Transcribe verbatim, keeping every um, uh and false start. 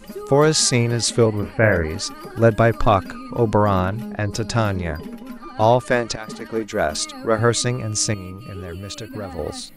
The forest scene is filled with fairies, led by Puck, Oberon, and Titania, all fantastically dressed, rehearsing and singing in their mystic revels.